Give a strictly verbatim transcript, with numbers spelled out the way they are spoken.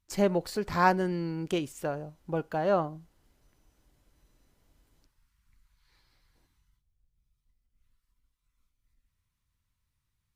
제 몫을 다하는 게 있어요. 뭘까요?